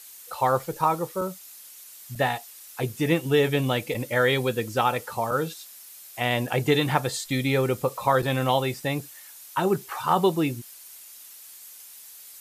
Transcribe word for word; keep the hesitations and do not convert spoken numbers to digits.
car photographer that I didn't live in like an area with exotic cars and I didn't have a studio to put cars in and all these things, I would probably